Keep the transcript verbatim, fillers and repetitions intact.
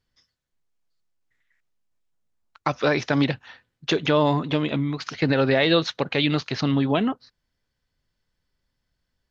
Ah, pues ahí está, mira. Yo, yo, yo, a mí me gusta el género de idols porque hay unos que son muy buenos.